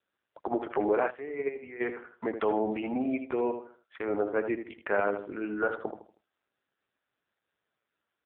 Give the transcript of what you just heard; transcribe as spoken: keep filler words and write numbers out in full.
como que pongo la serie, me tomo un vinito, si hay unas galletitas, las como.